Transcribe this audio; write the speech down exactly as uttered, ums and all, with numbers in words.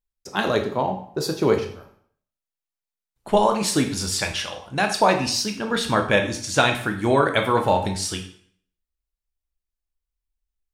I like to call the Situation Room. Quality sleep is essential, and that's why the Sleep Number Smart Bed is designed for your ever-evolving sleep.